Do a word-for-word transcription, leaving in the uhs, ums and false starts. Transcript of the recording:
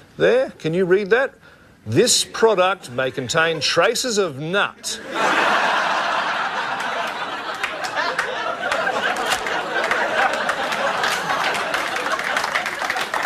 There, can you read that? This product may contain traces of nut.